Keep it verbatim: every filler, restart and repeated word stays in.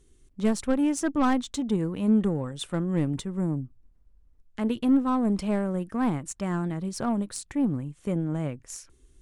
just what he is obliged to do indoors from room to room, and he involuntarily glanced down at his own extremely thin legs.